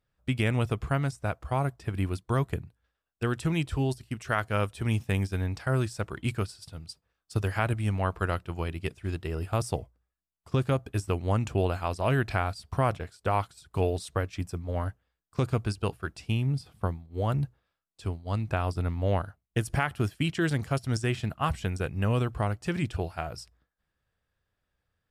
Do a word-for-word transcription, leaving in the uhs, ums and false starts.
began with a premise that productivity was broken. There were too many tools to keep track of, too many things in entirely separate ecosystems, so there had to be a more productive way to get through the daily hustle. ClickUp is the one tool to house all your tasks, projects, docs, goals, spreadsheets, and more. ClickUp is built for teams from one to one thousand and more. It's packed with features and customization options that no other productivity tool has.